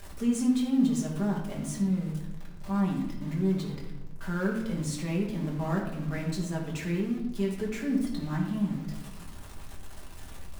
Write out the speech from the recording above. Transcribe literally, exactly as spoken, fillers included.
Pleasing changes of rough and smooth, pliant and rigid, curved and straight in the bark and branches of a tree, give the truth to my hand.